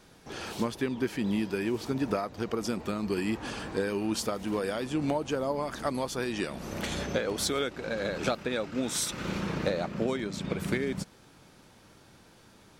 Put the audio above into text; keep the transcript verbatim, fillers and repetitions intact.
Nós temos definido aí os candidatos representando aí é, o estado de Goiás e, o modo geral, a, a nossa região. É, o senhor é, já tem alguns é, apoios de prefeitos?